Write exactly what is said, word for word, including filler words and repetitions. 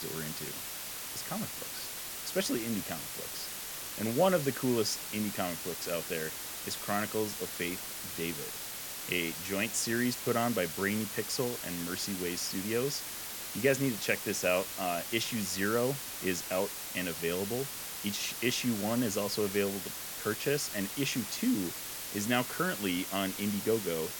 that we're into is comic books, especially indie comic books. And one of the coolest indie comic books out there is Chronicles of Faith David, a joint series put on by Brainy Pixel and Mercy Way Studios. You guys need to check this out. Uh, issue zero is out and available. Each issue one is also available to purchase, and issue two is now currently on Indiegogo